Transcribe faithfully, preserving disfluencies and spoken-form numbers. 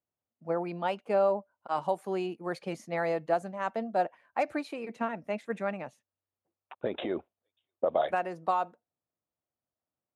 where we might go. Uh, hopefully, worst case scenario doesn't happen. But I appreciate your time. Thanks for joining us. Thank you. Bye-bye. That is Bob